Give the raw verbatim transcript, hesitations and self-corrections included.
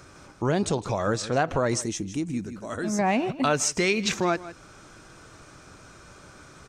rental cars. For that price, they should give you the cars. Right. A stage front